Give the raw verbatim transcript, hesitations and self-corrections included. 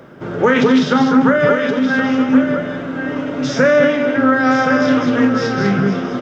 We shall praise the name, Savior, as from the street.